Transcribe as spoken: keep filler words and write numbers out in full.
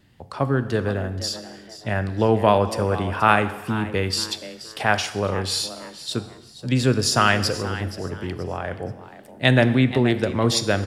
covered dividends and low volatility, high fee-based cash flows. So these are the signs that we're looking for to be reliable. And then we believe that most of them